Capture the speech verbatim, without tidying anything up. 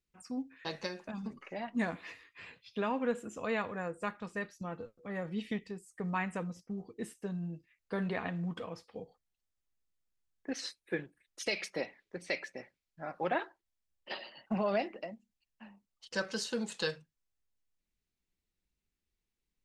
zu. Danke. Ähm, ja, ich glaube, das ist euer, oder sagt doch selbst mal, euer wievieltes gemeinsames Buch ist denn Gönn dir einen Mutausbruch? Das fünfte, sechste, das sechste, ja, oder? Moment. Ich glaube, das fünfte.